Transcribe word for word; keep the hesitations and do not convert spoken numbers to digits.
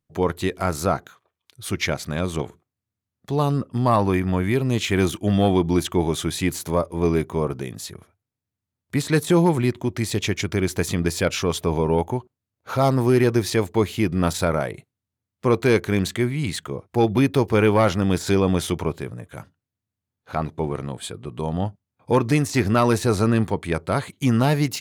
порті Азак, сучасний Азов. План малоймовірний через умови близького сусідства великоординців. Після цього влітку тисяча чотириста сімдесят шостого року хан вирядився в похід на Сарай. Проте кримське військо побито переважними силами супротивника. Хан повернувся додому, ординці гналися за ним по п'ятах і навіть